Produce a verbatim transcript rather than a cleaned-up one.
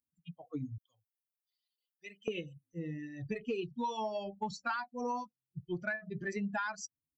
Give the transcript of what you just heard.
di poco aiuto. Perché? Eh, perché il tuo ostacolo potrebbe presentarsi